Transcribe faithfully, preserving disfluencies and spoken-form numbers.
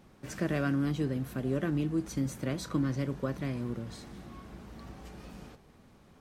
que reben una ajuda inferior a mil vuit-cents tres coma zero quatre euros.